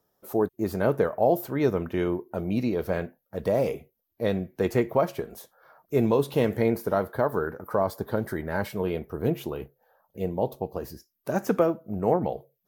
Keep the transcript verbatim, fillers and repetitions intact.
Ford isn't out there. All three of them do a media event a day, and they take questions. In most campaigns that I've covered across the country, nationally and provincially, in multiple places, that's about normal.